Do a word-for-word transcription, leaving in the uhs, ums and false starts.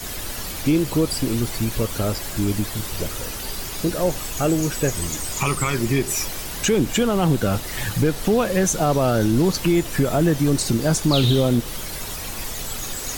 dem kurzen Industrie-Podcast für die gute Sache. Und auch hallo Steffen. Hallo Kai, wie geht's? Schön, schöner Nachmittag. Bevor es aber losgeht, für alle, die uns zum ersten Mal hören,